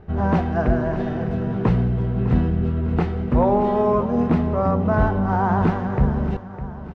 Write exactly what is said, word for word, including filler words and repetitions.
falling from my eyes.